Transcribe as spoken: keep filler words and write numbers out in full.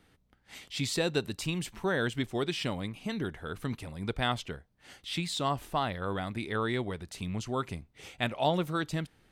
She said that the team's prayers before the showing hindered her from killing the pastor. She saw fire around the area where the team was working, and all of her attempts